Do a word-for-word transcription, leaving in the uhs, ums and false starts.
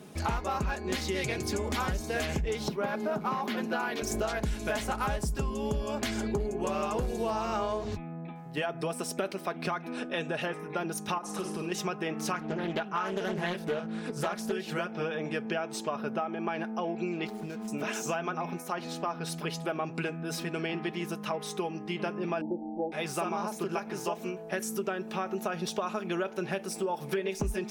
aber halt nicht irgendwo Eiste. Ich rappe auch in deinem Style, besser als du. Wow, wow. Ja, du hast das Battle verkackt. In der Hälfte deines Parts triffst du nicht mal den Takt. Und in der anderen Hälfte sagst du, ich rappe in Gebärdensprache, da mir meine Augen nichts nützen. Was? Weil man auch in Zeichensprache spricht, wenn man blind ist. Phänomen wie diese Taubsturm, die dann immer liegt. Ey, sag mal, hast du Lack gesoffen? Hättest du deinen Part in Zeichensprache gerappt, dann hättest du auch wenigstens den